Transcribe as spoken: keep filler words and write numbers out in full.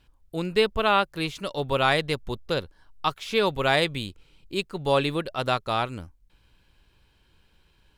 उं'दे भ्राऽ कृष्ण ओबराय दे पुत्तर अक्षय ओबराय बी इक बालीवुड अदाकार न।